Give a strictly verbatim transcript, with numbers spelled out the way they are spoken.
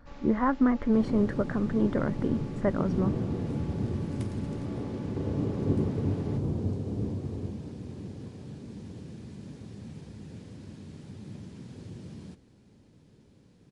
"You have my permission to accompany Dorothy," said Ozma.